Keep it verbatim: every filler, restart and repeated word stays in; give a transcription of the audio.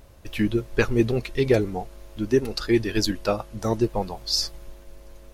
L'étude permet donc également de démontrer des résultats d'indépendance.